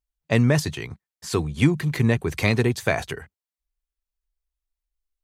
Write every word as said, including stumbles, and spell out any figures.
and messaging so you can connect with candidates faster.